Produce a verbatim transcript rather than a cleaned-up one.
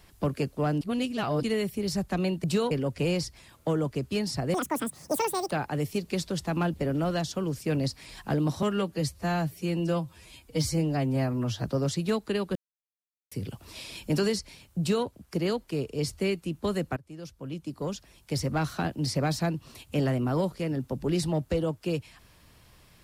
Porque cuando una iglesia quiere decir exactamente yo lo que es o lo que piensa de las cosas y solo se dedica a decir que esto está mal pero no da soluciones, a lo mejor lo que está haciendo es engañarnos a todos. Y yo creo que decirlo. Entonces, yo creo que este tipo de partidos políticos que se, bajan, se basan en la demagogia, en el populismo, pero que